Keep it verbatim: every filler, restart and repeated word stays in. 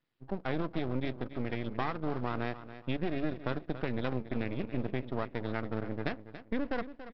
ஐரோப்பிய ஒன்றியத்திற்கும் இடையில் பாரதூரமான எதிர் எதிர் கருத்துக்கள் நிலவும் பின்னணியில் இந்த பேச்சுவார்த்தைகள் நடந்து வருகின்றன. இருதரப்பு